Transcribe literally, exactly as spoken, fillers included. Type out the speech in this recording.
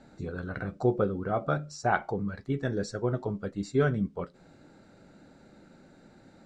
La de la Recopa d'Europa s'ha convertit en la segona competició en importància.